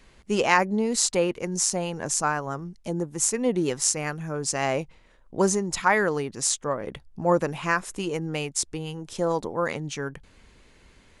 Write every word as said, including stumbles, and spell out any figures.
The Agnew State Insane Asylum in the vicinity of San Jose was entirely destroyed, more than half the inmates being killed or injured.